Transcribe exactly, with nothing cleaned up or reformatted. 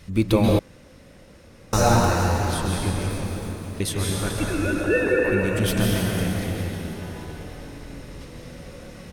Bitton le persone che le sono ripartite, quindi giustamente